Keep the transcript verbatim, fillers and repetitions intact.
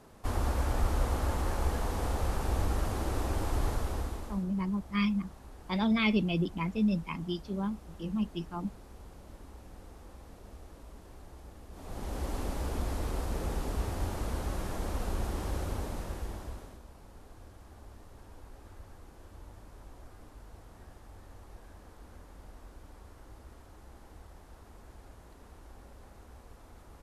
Xong mới bán offline nào. Bán online thì mày định bán trên nền tảng gì chưa? Có kế hoạch gì không?